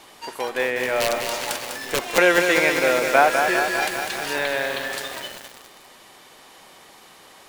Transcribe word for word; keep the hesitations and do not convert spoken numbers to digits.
They uh, they'll put everything in the basket, and then